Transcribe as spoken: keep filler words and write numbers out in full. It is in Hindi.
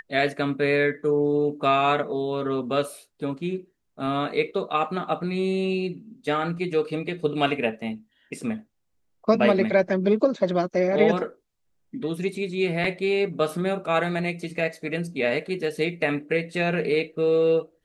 एज कंपेयर टू कार और बस, क्योंकि अ, एक तो आप ना अपनी जान के जोखिम के खुद मालिक रहते हैं इसमें, खुद बाइक मालिक में। रहते हैं, बिल्कुल सच बात है यार ये तो। और दूसरी चीज ये है कि बस में और कार में मैंने एक चीज का एक्सपीरियंस किया है कि जैसे ही टेम्परेचर एक